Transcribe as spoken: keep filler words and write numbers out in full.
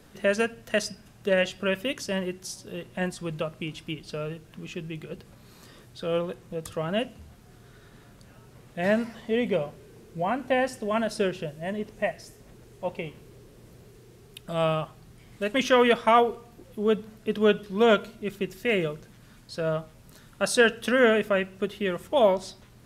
It has a test dash prefix and it uh, ends with .php, so it, we should be good. So let, let's run it. And here you go. One test, one assertion, and it passed. Okay. Uh, let me show you how would it would look if it failed. So assert true if I put here false.